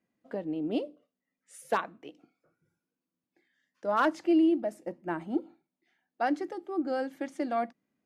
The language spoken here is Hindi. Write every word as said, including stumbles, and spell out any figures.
करने में साथ दें। तो आज के लिए बस इतना ही। पंचतत्व गर्ल फिर से लौट